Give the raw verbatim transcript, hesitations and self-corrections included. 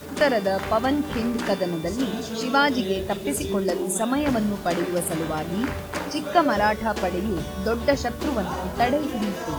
ಉತ್ತರದ ಪವನ್ ಖಿಂಡ್ ಕದನದಲ್ಲಿ ಶಿವಾಜಿಗೆ ತಪ್ಪಿಸಿಕೊಳ್ಳಲು ಸಮಯವನ್ನು ಪಡೆಯುವ ಸಲುವಾಗಿ ಚಿಕ್ಕ ಮರಾಠ ಪಡೆಯು ದೊಡ್ಡ ಶತ್ರುವನ್ನು ತಡೆ ಹಿಡಿಯಿತು.